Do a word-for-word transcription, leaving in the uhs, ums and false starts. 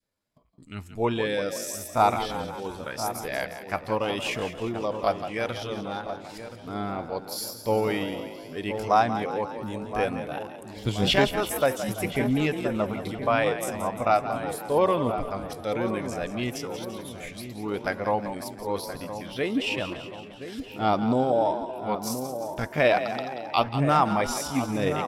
в более старшем возрасте, которое еще было подвержено э, вот той рекламе от Nintendo. Сейчас вот статистика медленно выгибается в обратную сторону, потому что рынок заметил, что существует огромный спрос среди женщин, а, но вот такая одна массивная